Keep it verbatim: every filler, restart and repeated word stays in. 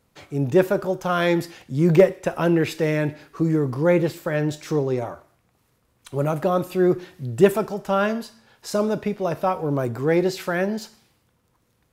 In difficult times, you get to understand who your greatest friends truly are. When I've gone through difficult times, some of the people I thought were my greatest friends